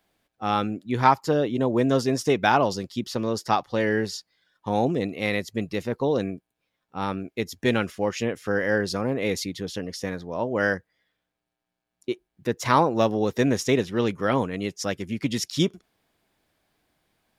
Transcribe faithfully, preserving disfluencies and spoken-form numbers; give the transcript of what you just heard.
um, you have to, you know, win those in-state battles and keep some of those top players home. And, and it's been difficult, and um, it's been unfortunate for Arizona and A S U to a certain extent as well, where it, the talent level within the state has really grown. And it's like, if you could just keep